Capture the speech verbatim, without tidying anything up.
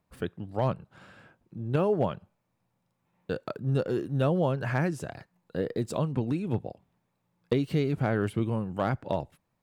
perfect run. No one, uh, no, no one has that. It's unbelievable. A K A Patters, we're going to wrap up